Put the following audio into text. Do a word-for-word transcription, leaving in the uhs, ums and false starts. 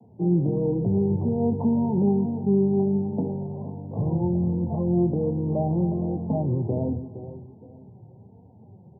有一个故事，偷偷地埋藏在